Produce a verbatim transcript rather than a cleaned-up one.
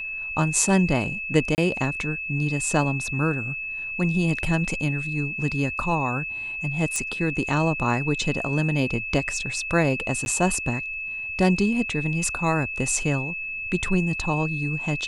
On Sunday, the day after Nita Selim's murder, when he had come to interview Lydia Carr and had secured the alibi which had eliminated Dexter Sprague as a suspect, Dundee had driven his car up this hill, between the tall yew hedge